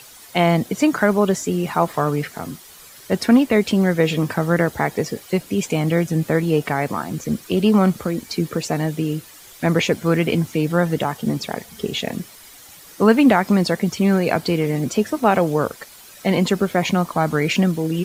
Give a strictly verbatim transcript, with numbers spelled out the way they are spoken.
And it's incredible to see how far we've come. The twenty thirteen revision covered our practice with fifty standards and thirty-eight guidelines, and eighty-one point two percent of the membership voted in favor of the document's ratification. The living documents are continually updated, and it takes a lot of work and interprofessional collaboration and belief